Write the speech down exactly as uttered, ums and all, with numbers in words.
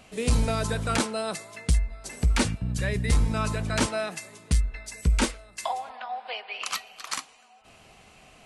ding na jatan na, kay ding na jatan na. Oh no, baby.